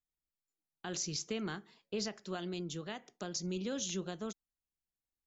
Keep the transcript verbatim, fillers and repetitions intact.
El sistema és actualment jugat pels millors jugadors del món.